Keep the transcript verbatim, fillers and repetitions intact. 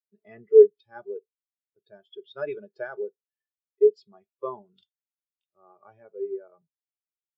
an Android tablet attached to it. It's not even a tablet, it's my phone. Uh, I have a, uh,